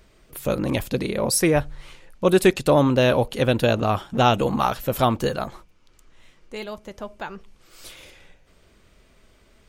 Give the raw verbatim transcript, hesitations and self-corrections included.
uppföljning efter det och se vad du tyckte om det och eventuella lärdomar för framtiden. Det låter toppen.